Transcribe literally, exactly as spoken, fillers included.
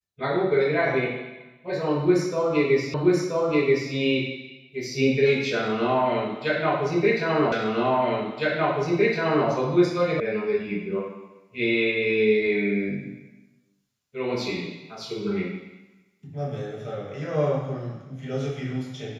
Ma comunque vedrà che poi sono due storie che, sono due storie che si, che si intrecciano, no? Già, no, che si intrecciano no, no, già, no, che si intrecciano no, sono due storie all'interno del libro e te lo consiglio, assolutamente. Va bene, farò. Io con i filosofi russi, cioè